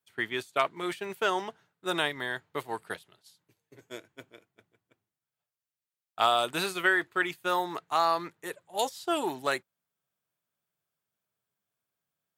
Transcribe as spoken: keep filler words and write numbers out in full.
previous stop-motion film, The Nightmare Before Christmas. uh, this is a very pretty film. Um, it also, like,